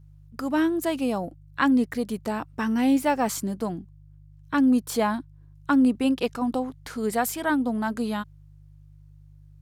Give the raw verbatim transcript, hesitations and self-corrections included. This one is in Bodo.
गोबां जायगायाव आंनि क्रेडिटआ बाङाइ जागासिनो दं। आं मिथिया आंनि बेंक एकाउन्टाव थोजासे रां दं ना गैया।